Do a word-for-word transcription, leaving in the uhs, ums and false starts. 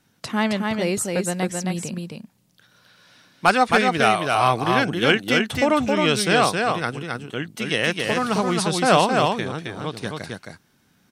Time and Time place, and place for the next, for the next meeting. meeting. 마지막 편입니다. 아, 우리는, 아, 우리는 열띤 토론 중이었어요. 우리 아주, 아주 열띠게 토론을 하고 있었어요. 이렇게, 이렇게, 이렇게, 어떻게 할까요?